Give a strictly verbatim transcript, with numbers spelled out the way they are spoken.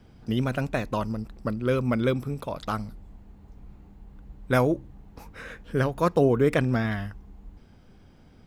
นี้มาตั้งแต่ตอนมันมันเริ่มมันเริ่มเพิ่งก่อตั้งแล้วแล้วก็โตด้วยกันมา